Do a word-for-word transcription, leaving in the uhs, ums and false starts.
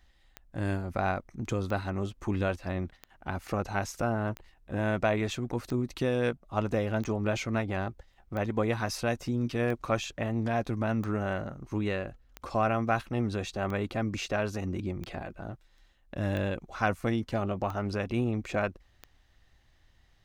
و جزو هنوز پولدارترین افراد هستن، برگشته گفته بود که حالا دقیقاً جمله‌ش رو نگم ولی با یه حسرتی این که کاش انقدر من روی کارم وقت نمیذاشتم و یکم بیشتر زندگی میکردم. حرفایی که حالا با هم زدیم شاید